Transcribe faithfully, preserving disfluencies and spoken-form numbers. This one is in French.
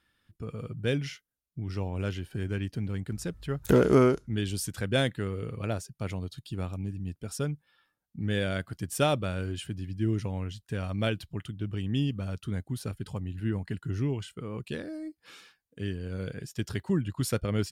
euh, belge, où genre là j'ai fait Daily Thundering Concept, tu vois. Ouais, ouais. Mais je sais très bien que voilà, c'est pas le genre de truc qui va ramener des milliers de personnes. Mais à côté de ça, bah, je fais des vidéos, genre j'étais à Malte pour le truc de Bring Me, bah, tout d'un coup ça a fait trois mille vues en quelques jours. Je fais ok. Et, euh, et c'était très cool. Du coup, ça permet aussi